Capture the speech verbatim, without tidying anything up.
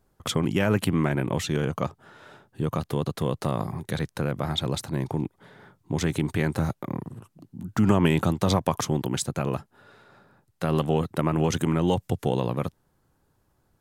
Se on jälkimmäinen osio, joka, joka tuota, tuota, käsittelee vähän sellaista niin kuin musiikin pientä dynamiikan tasapaksuuntumista tällä, tällä tämän vuosikymmenen loppupuolella